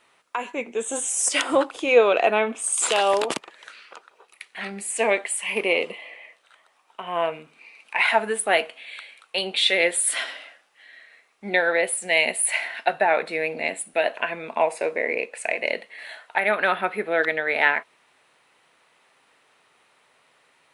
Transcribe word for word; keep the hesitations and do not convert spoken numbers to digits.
I think this is so cute, and I'm so, I'm so excited. Um, I have this like anxious nervousness about doing this, but I'm also very excited. I don't know how people are going to react.